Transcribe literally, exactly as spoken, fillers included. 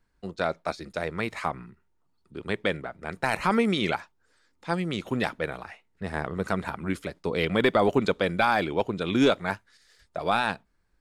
คงจะตัดสินใจไม่ทำหรือไม่เป็นแบบนั้นแต่ถ้าไม่มีล่ะถ้าไม่มีคุณอยากเป็นอะไรนะฮะมันเป็นคำถาม reflect ตัวเองไม่ได้แปลว่าคุณจะเป็นได้หรือว่าคุณจะเลือกนะแต่ว่า